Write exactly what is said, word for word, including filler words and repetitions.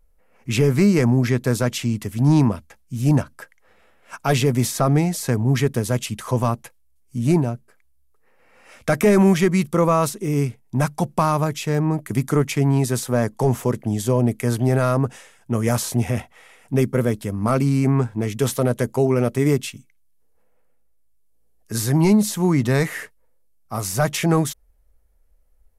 Že vy je můžete začít vnímat jinak a že vy sami se můžete začít chovat jinak. Také může být pro vás i nakopávačem k vykročení ze své komfortní zóny ke změnám, no jasně, nejprve těm malým, než dostanete koule na ty větší. Změň svůj dech a začnou